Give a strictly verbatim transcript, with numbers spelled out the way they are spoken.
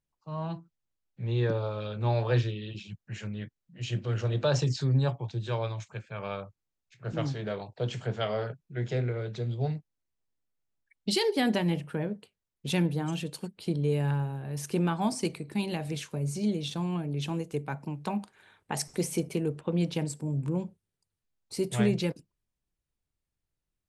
Hein. Mais euh, non, en vrai, j'ai, j'ai, j'en ai, j'ai pas, j'en ai pas assez de souvenirs pour te dire, oh non, je préfère, euh, je préfère Hmm. celui d'avant. Toi, tu préfères euh, lequel, euh, James Bond? J'aime bien Daniel Craig. J'aime bien. Je trouve qu'il est. Euh, Ce qui est marrant, c'est que quand il l'avait choisi, les gens, les gens n'étaient pas contents parce que c'était le premier James Bond blond. C'est tous les Ouais. James